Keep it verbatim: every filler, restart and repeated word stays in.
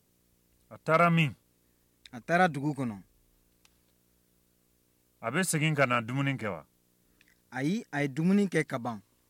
A taara min? A taara dugu kɔnɔ. A bɛ segin ka na dumuni kɛ wa? Ayi, a ye dumuni kɛ ka ban.